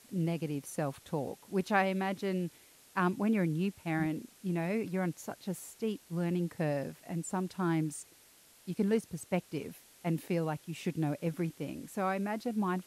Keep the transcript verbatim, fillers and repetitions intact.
negative self-talk, which I imagine um, when you're a new parent, you know, you're on such a steep learning curve, and sometimes you can lose perspective and feel like you should know everything. So I imagine mindfulness